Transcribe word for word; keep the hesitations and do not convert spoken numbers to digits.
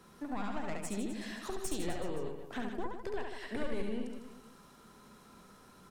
văn hóa và giải trí không chỉ là ở Hàn Quốc, tức là đưa đến